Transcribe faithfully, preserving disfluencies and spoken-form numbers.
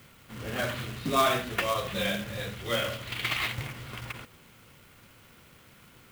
We have some slides about that as well.